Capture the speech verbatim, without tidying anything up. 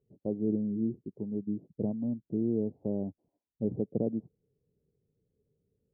fazerem isso, como eu disse, para manter essa, essa tradição.